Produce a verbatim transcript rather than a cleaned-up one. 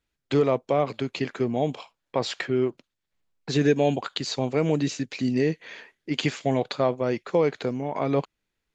de la part de quelques membres parce que j'ai des membres qui sont vraiment disciplinés et qui font leur travail correctement, alors